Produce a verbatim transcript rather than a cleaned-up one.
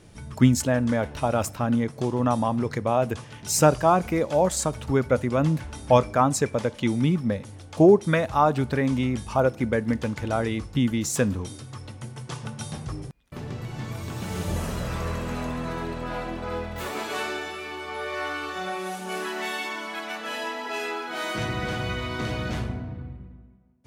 Queensland में अठारह स्थानीय कोरोना मामलों के बाद सरकार के और सख्त हुए प्रतिबंध और कांस्य पदक की उम्मीद में कोर्ट में आज उतरेंगी भारत की बैडमिंटन खिलाड़ी पीवी सिंधु।